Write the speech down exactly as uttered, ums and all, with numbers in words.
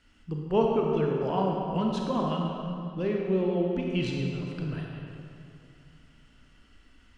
The bulk of their law, once gone, they will be easy enough to manage.